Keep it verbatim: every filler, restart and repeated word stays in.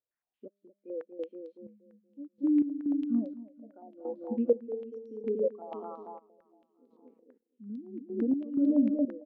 やってて、最近、はい、なんかあの、飛び出ししてるとか、胸の胸に